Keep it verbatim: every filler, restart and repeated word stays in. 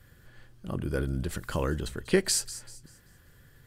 I'll do that in a different color just for kicks.